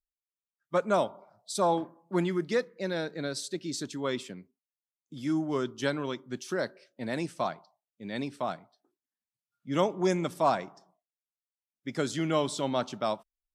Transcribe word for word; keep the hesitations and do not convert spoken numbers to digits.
But no, so when you would get in a, in a sticky situation, you would generally, the trick in any fight, in any fight, you don't win the fight because you know so much about